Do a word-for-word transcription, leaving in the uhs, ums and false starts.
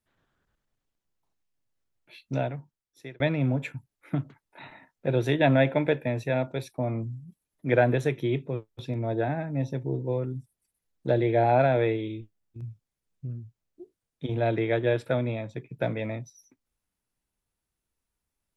Claro, sirven y mucho. Pero sí, ya no hay competencia pues con grandes equipos, sino allá en ese fútbol, la Liga Árabe y, y la Liga ya estadounidense que también es.